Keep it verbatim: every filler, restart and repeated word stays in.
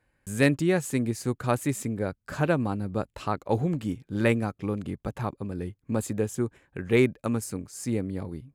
ꯖꯦꯟꯇꯤꯌꯥꯁꯤꯡꯒꯤꯁꯨ ꯈꯥꯁꯤꯁꯤꯡꯒ ꯈꯔ ꯃꯥꯟꯅꯕ ꯊꯥꯛ ꯑꯍꯨꯝꯒꯤ ꯂꯩꯉꯥꯛꯂꯣꯟꯒꯤ ꯄꯊꯥꯞ ꯑꯃ ꯂꯩ, ꯃꯁꯤꯗꯁꯨ ꯔꯦꯏꯗ ꯑꯃꯁꯨꯡ ꯁꯤꯑꯦꯝ ꯌꯥꯎꯏ꯫